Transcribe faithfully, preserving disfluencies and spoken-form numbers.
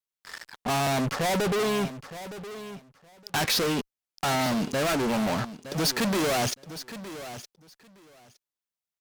Um, probably, probably, actually, um, there might be one more. This could be the last. This could be the last. This could be the last.